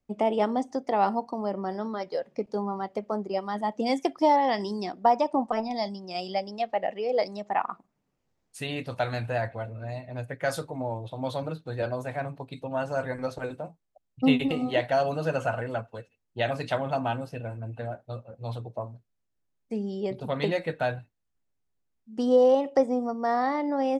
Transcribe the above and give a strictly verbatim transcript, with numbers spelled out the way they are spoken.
Aumentaría más tu trabajo como hermano mayor, que tu mamá te pondría más, ah, tienes que cuidar a la niña, vaya, acompaña a la niña, y la niña para arriba y la niña para abajo. Sí, totalmente de acuerdo, ¿eh? En este caso, como somos hombres, pues ya nos dejan un poquito más a rienda suelta y Ujú. ya cada uno se las arregla, pues. Ya nos echamos la mano si realmente no- nos ocupamos. Sí, ¿Y es- tu familia qué tal? bien, pues mi mamá no es